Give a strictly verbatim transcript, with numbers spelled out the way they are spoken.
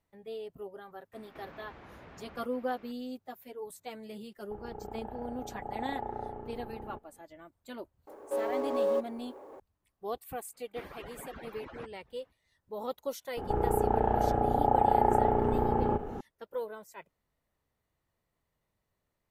ਕਹਿੰਦੇ programme work ਨਹੀਂ ਕਰਦਾ, ਜੇ ਕਰੂਗਾ ਵੀ ਤਾਂ ਫਿਰ ਉਸ ਟਾਈਮ ਲਈ ਹੀ ਕਰੂਗਾ, ਜਿੱਦਾਂ ਤੂੰ ਉਹਨੂੰ ਛੱਡ ਦੇਣਾ ਤੇਰਾ weight ਵਾਪਸ ਆ ਜਾਣਾ। ਚਲੋ ਸਾਰਿਆਂ ਦੀ ਨਹੀਂ ਮੰਨੀ, ਬਹੁਤ ਫਰਸਟ੍ਰੇਟਡ ਹੈਗੀ ਸੀ ਆਪਣੇ weight ਨੂੰ ਲੈ ਕੇ, ਬਹੁਤ ਕੁਛ ਟਰਾਈ ਕੀਤਾ ਸੀ ਬਟ ਕੁਛ ਨਹੀਂ ਬਣਿਆ, ਰਿਜ਼ਲਟ ਨਹੀਂ ਮਿਲਿਆ, ਤਾਂ ਪ੍ਰੋਗਰਾਮ ਸਟਾਰਟ